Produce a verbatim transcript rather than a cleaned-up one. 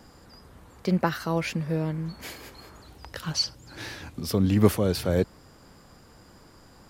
den Bach rauschen hören. Krass. So ein liebevolles Verhältnis.